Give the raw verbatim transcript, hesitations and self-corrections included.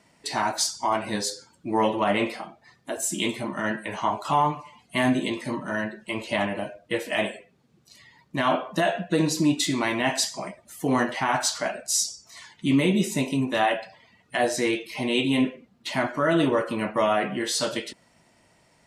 tax on his worldwide income. That's the income earned in Hong Kong and the income earned in Canada, if any. Now, that brings me to my next point, foreign tax credits. You may be thinking that as a Canadian temporarily working abroad, you're subject to